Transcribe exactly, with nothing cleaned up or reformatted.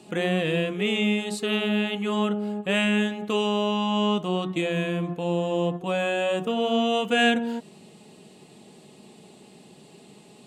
Siempre, mi Señor, en todo tiempo puedo ver